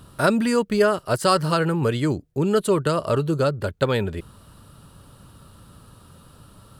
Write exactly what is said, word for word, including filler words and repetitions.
Amblyopia అసాధారణం మరియు ఉన్నచోట అరుదుగా దట్టమైనది.